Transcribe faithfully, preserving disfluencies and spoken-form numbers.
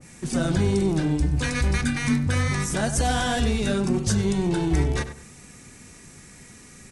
Thamini sasa aliangu chini